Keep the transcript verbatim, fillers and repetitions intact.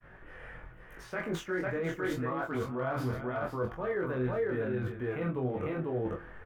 Second straight Second day for Snot with rest with rest for a player that is, that has been handled handled